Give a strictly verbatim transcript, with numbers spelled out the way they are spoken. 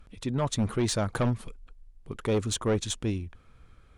It did not increase our comfort, but gave us greater speed.